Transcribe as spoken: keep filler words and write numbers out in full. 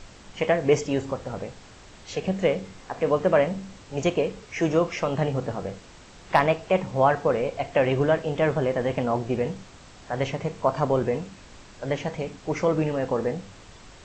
সেটার best use করতে হবে। সেক্ষেত্রে আপনি বলতে পারেন নিজেকে সুযোগ সন্ধানী হতে হবে। কানেক্টেড হওয়ার পরে একটা রেগুলার ইন্টারভালে তাদেরকে নক দিবেন, তাদের সাথে কথা বলবেন, তাদের সাথে কুশল বিনিময় করবেন,